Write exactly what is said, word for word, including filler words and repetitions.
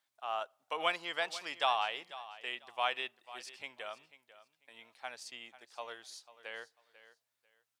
Uh, but when he eventually died, they divided his kingdom, and you can kind of see the colors there.